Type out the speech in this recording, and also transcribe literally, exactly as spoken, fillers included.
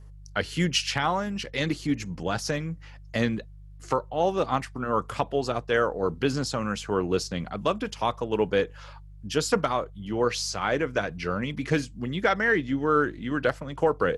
a huge challenge and a huge blessing. And for all the entrepreneur couples out there or business owners who are listening, I'd love to talk a little bit just about your side of that journey, because when you got married, you were you were definitely corporate.